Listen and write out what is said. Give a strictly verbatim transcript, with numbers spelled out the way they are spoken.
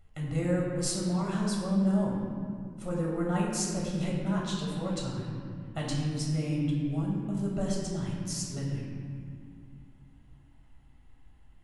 And there was Sir Marhaus well known, for there were knights that he had matched aforetime, and he was named one of the best knights living.